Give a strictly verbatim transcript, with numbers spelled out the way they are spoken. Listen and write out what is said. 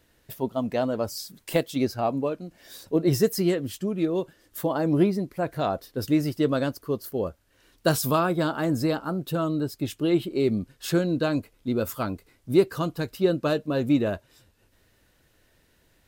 Programm gerne was Catchiges haben wollten. Und ich sitze hier im Studio vor einem riesen Plakat. Das lese ich dir mal ganz kurz vor. Das war ja ein sehr antörnendes Gespräch eben. Schönen Dank, lieber Frank. Wir kontaktieren bald mal wieder.